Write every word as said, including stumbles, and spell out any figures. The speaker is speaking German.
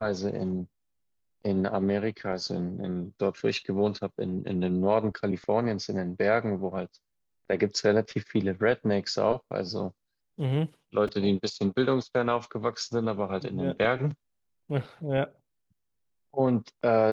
Also in, in Amerika, also in, in, dort, wo ich gewohnt habe, in, in dem Norden Kaliforniens, in den Bergen, wo halt, da gibt's relativ viele Rednecks auch, also Mhm. Leute, die ein bisschen bildungsfern aufgewachsen sind, aber halt in den Ja. Bergen. Ja. Und äh,